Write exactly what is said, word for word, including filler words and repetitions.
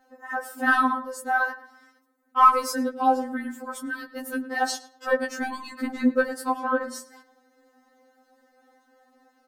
have found is that obviously the positive reinforcement is the best type of training you can do, but it's the hardest.